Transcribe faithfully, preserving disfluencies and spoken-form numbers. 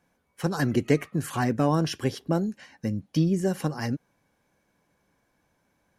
Von einem gedeckten Freibauern spricht man, wenn dieser von einem